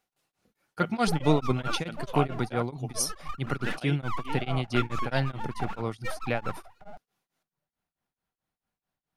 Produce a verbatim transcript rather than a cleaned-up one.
Как можно было бы начать какой-либо диалог без непродуктивного повторения диаметрально противоположных взглядов?